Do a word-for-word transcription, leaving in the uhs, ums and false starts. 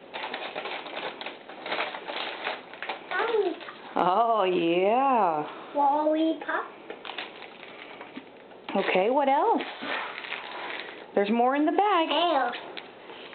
Oh, yeah. Lollipop. Okay, what else? There's more in the bag. Tail.